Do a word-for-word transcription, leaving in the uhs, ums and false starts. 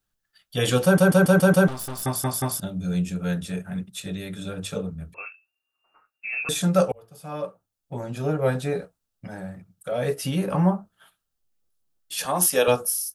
Ya Jota tabii tabii tabii tabii tabii. Bir oyuncu bence hani içeriye güzel çalım yapar. Dışında orta saha oyuncuları bence e, gayet iyi ama şans yarat